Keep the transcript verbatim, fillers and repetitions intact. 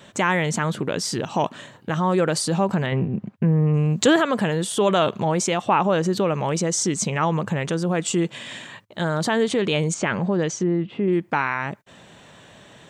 家人相处的时候，然后有的时候可能嗯，就是他们可能说了某一些话或者是做了某一些事情，然后我们可能就是会去嗯、呃，算是去联想或者是去把